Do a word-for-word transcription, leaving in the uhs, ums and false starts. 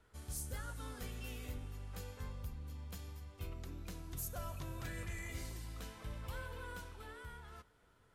stumbling in, stumbling in.